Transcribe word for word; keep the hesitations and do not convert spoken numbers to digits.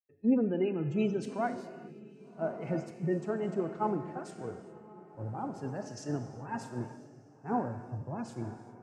Even the name of Jesus Christ uh, has been turned into a common cuss word. Well, the Bible says that's a sin of blasphemy. Now we're a blasphemer.